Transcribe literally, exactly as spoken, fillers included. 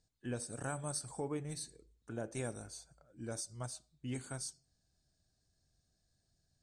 Las ramas jóvenes plateadas, las más viejas